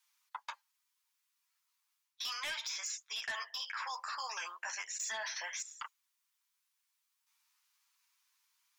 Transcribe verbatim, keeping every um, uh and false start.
He noticed the unequal cooling of its surface.